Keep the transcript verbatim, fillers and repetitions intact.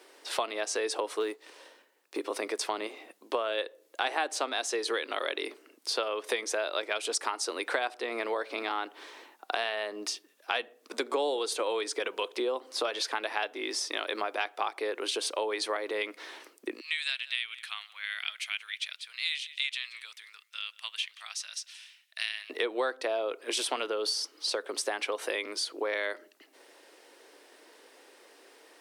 funny essays. Hopefully people think it's funny. But I had some essays written already. So things that like I was just constantly crafting and working on. And I the goal was to always get a book deal. So I just kind of had these, you know, in my back pocket, was just always writing. Knew that a day would come where I would try to reach out to an agent and go through the, the publishing process. And it worked out. It was just one of those circumstantial things where